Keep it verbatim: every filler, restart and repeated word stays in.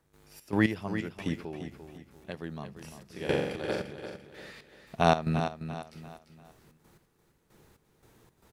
three hundred people every month to get um, um, um, um,